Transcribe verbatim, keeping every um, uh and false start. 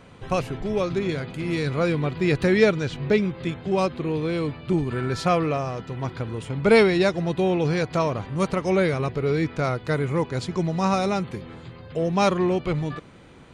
Espacio Cuba al Día, aquí en Radio Martí, este viernes veinticuatro de octubre. Les habla Tomás Cardoso. En breve, ya como todos los días hasta ahora, nuestra colega, la periodista Cari Roque, así como más adelante, Omar López Montes.